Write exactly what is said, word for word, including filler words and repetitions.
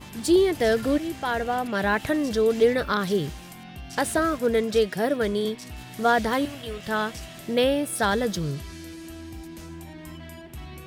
जीअं त गुड़ी पाड़वा मराठनि जो ॾिणु आहे, असां हुननि जे घर वञी वाधायूं ॾियूं था नएं साल जूं।